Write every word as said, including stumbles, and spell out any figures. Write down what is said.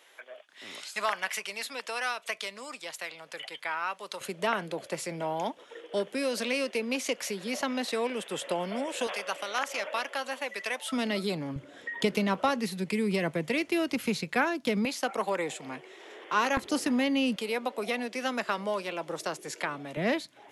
Λοιπόν, να ξεκινήσουμε τώρα από τα καινούργια στα ελληνοτουρκικά, από το Φιντάν το χτεσινό, ο οποίος λέει ότι εμείς εξηγήσαμε σε όλους τους τόνους ότι τα θαλάσσια πάρκα δεν θα επιτρέψουμε να γίνουν. Και την απάντηση του κυρίου Γεραπετρίτη ότι φυσικά και εμείς θα προχωρήσουμε. Άρα αυτό σημαίνει, η κυρία Μπακογιάννη, ότι είδαμε χαμόγελα μπροστά στις κάμερες.